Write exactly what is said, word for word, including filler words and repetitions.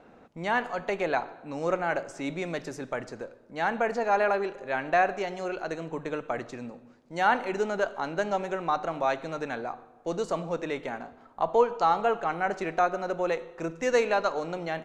ഞാൻ ഒറ്റയ്ക്കല്ല Nooranad C B M H എസിൽ പഠിച്ചത്. ഞാൻ പഠിച്ച കാലയളവിൽ രണ്ടായിരത്തി അഞ്ഞൂറിൽ അധികം കുട്ടികൾ പഠിച്ചിരുന്നു. ഞാൻ എഴുതുന്നത് അന്തംഗമികൾ മാത്രം വായിക്കുന്നതിനല്ല, പൊതുസമൂഹത്തിലേക്കാണ്. അപ്പോൾ താങ്കൾ കണ്ണടച്ചിരുട്ടാക്കുന്നത് പോലെ കൃത്യതയില്ലാത്ത ഒന്നും ഞാൻ